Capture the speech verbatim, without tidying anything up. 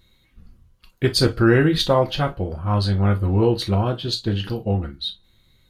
It's a Prairie-style chapel housing one of the world's largest digital organs.